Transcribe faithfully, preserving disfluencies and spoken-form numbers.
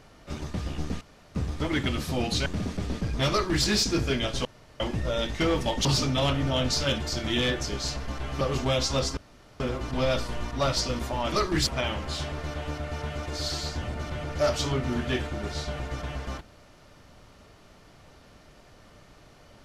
Nobody could afford it. Now that resistor thing I talked about, uh, Curvox was ninety-nine cents in the eighties. That was worth less than, uh, worth less than five that was pounds. It's absolutely ridiculous.